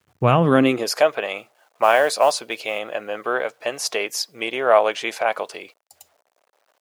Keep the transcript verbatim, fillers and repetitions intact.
While running his company, Myers also became a member of Penn State's meteorology faculty.